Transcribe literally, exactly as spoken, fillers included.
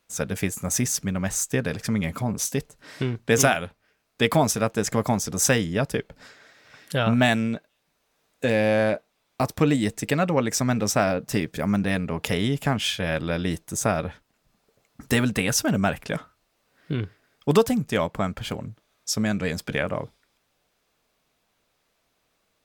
så här, det finns nazism inom S D, det är liksom inget konstigt. Mm. Det är så här, det är konstigt att det ska vara konstigt att säga typ. Ja. Men eh, att politikerna då liksom ändå så här typ, ja men det är ändå okej okay, kanske, eller lite så här, det är väl det som är det märkliga. Mm. Och då tänkte jag på en person som jag ändå är inspirerad av.